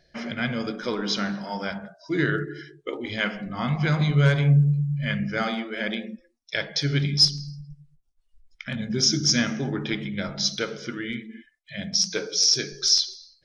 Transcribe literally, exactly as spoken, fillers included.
And I know the colors aren't all that clear, but we have non-value adding and value adding activities. And in this example, we're taking out step three and step six.